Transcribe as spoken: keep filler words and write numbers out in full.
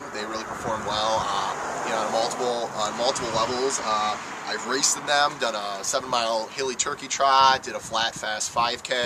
They really perform well, uh, you know, on multiple on multiple levels. Uh, I've raced in them, done a seven mile hilly turkey trot, did a flat fast five K.